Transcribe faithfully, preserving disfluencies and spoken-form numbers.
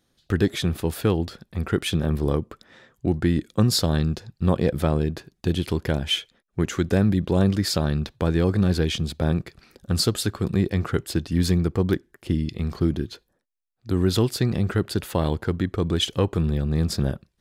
Prediction fulfilled encryption envelope would be unsigned, not yet valid digital cash, which would then be blindly signed by the organization's bank and subsequently encrypted using the public key included. The resulting encrypted file could be published openly on the internet.